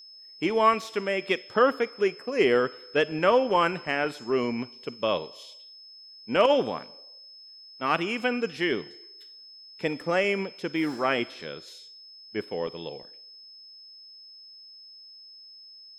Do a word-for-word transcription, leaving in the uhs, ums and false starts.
He wants to make it perfectly clear that no one has room to boast. No one, not even the Jew, can claim to be righteous before the Lord.